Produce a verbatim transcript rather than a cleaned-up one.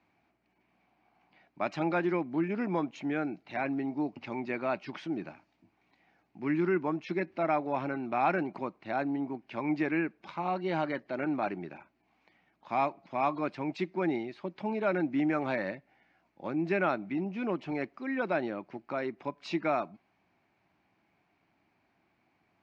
마찬가지로 물류를 멈추면 대한민국 경제가 죽습니다. 물류를 멈추겠다라고 하는 말은 곧 대한민국 경제를 파괴하겠다는 말입니다. 과, 과거 정치권이 소통이라는 미명하에 언제나 민주노총에 끌려다녀 국가의 법치가